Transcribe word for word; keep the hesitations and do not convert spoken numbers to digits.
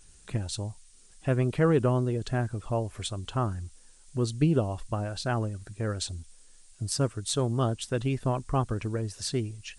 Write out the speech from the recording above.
castle, having carried on the attack of Hull for some time, was beat off by a sally of the garrison, and suffered so much that he thought proper to raise the siege.